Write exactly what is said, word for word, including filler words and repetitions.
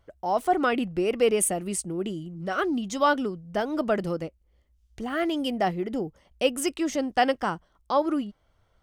Offer ಮಾಡಿದ್ ಬೇರ್ಬೇರೆ service ನೋಡಿ ನಾನ್ ನಿಜ್ವಾಗ್ಲೂ ದಂಗು ಬಡ್ದ್‌ಹೋದೆ. ಪ್ಲಾನಿಂಗಿಂದ ಹಿಡ್ದು ಎಕ್ಸಿಕ್ಯೂಷನ್ ತನಕ ಅವ್ರು